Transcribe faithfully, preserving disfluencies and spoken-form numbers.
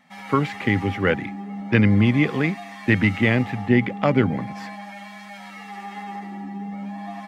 First cave was ready. Then immediately they began to dig other ones.